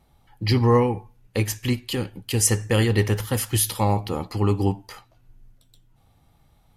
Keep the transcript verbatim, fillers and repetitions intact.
Dubrow explique que cette période était très frustrante pour le groupe.